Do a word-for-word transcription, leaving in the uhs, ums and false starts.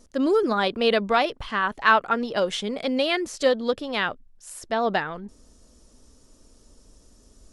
The moonlight made a bright path out on the ocean, and Nan stood looking out, spellbound.